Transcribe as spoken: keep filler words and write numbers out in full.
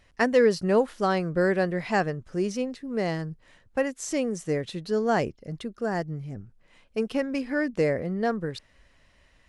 And there is no flying bird under heaven pleasing to man, but it sings there to delight and to gladden him, and can be heard there in numbers.